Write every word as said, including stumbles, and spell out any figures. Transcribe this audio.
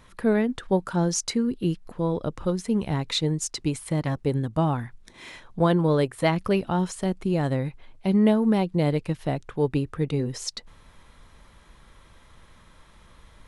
Current will cause two equal opposing actions to be set up in the bar. One will exactly offset the other, and no magnetic effect will be produced.